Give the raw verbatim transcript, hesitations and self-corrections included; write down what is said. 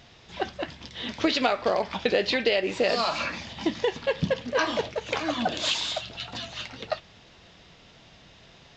Push him out, Crow. That's your daddy's head. Oh. Ow. Ow.